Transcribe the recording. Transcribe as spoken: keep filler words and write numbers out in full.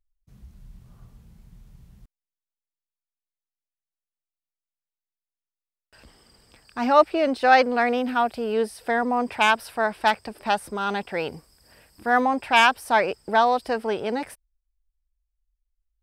I hope you enjoyed learning how to use pheromone traps for effective pest monitoring. Pheromone traps are relatively inexpensive